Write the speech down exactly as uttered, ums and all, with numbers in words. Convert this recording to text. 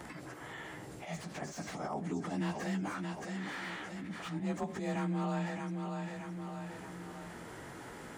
Je to predsa tvoja obľúbená téma. Nepopieram, ale, ale, ale